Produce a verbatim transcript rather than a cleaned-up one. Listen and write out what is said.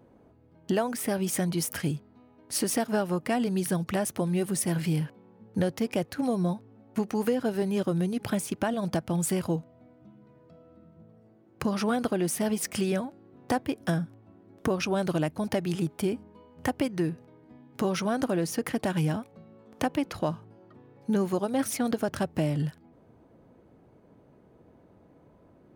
Langue Service Industrie. Ce serveur vocal est mis en place pour mieux vous servir. Notez qu'à tout moment, vous pouvez revenir au menu principal en tapant zéro. Pour joindre le service client, tapez un. Pour joindre la comptabilité, tapez deux. Pour joindre le secrétariat, tapez trois. Nous vous remercions de votre appel.